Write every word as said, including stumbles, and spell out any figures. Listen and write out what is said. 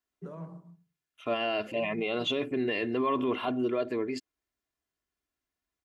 اه. ف... فيعني انا شايف ان ان برضه لحد دلوقتي باريس